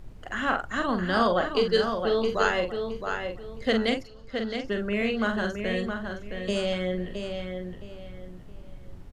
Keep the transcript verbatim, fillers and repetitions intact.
I I don't I know, don't I like, it don't just know, like, feels it just like feels like connection connect been marrying my been marrying husband, my husband, and and and